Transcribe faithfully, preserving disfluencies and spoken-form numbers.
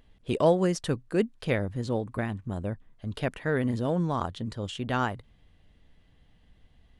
He always took good care of his old grandmother and kept her in his own lodge until she died.